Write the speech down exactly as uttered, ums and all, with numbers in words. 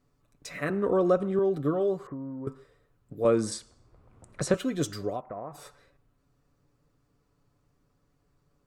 ten or eleven year old girl who was essentially just dropped off